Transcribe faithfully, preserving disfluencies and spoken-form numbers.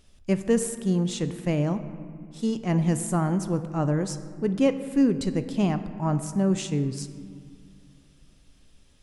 If this scheme should fail, he and his sons with others would get food to the camp on snowshoes.